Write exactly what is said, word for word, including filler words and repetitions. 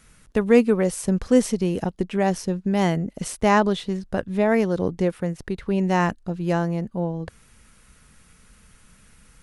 The rigorous simplicity of the dress of men establishes but very little difference between that of young and old.